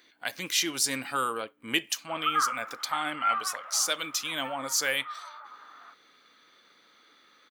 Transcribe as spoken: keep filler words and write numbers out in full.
I think she was in her like mid-twenties, and at the time I was like seventeen, I want to say.